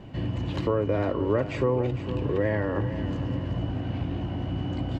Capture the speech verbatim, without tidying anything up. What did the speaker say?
for that retro rare.